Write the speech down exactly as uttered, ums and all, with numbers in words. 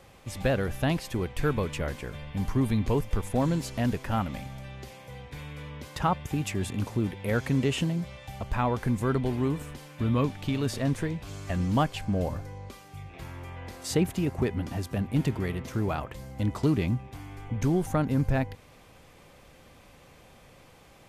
It's better thanks to a turbocharger, improving both performance and economy. Top features include air conditioning, a power convertible roof, remote keyless entry, and much more. Safety equipment has been integrated throughout, including dual front impact